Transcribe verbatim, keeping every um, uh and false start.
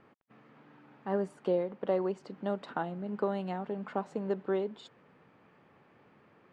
I was scared, but I wasted no time in going out and crossing the bridge.